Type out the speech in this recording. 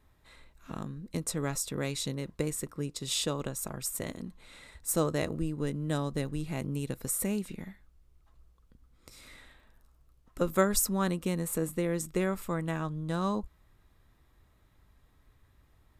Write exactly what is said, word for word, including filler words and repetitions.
um, into restoration. It basically just showed us our sin so that we would know that we had need of a Savior. But verse one again, it says, there is therefore now no